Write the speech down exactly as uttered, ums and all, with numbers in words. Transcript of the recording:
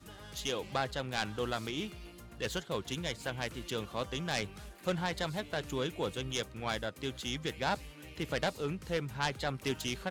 triệu ba trăm ngàn đô la Mỹ. Để xuất khẩu chính ngạch sang hai thị trường khó tính này, hơn hai trăm héc ta chuối của doanh nghiệp ngoài đạt tiêu chí Việt Gáp thì phải đáp ứng thêm hai trăm tiêu chí khác